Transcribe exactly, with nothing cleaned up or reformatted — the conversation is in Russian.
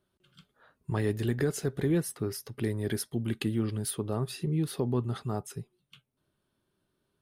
Моя делегация приветствует вступление Республики Южный Судан в семью свободных наций.